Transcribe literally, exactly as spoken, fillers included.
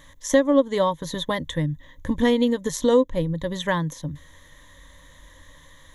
Several of the officers went to him, complaining of the slow payment of his ransom.